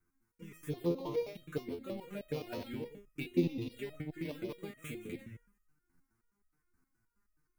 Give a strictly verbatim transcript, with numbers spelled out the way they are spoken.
Il se reconvertit comme commentateur radio et télévision depuis alors que Québec.